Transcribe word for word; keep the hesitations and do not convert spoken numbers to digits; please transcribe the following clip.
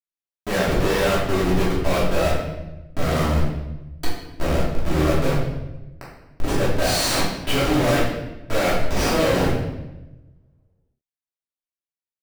Yeah, the day after we did the podcast, um, uh, we had to set that. Just like that. So,